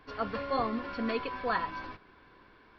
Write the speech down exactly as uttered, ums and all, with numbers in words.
of the foam to make it flat.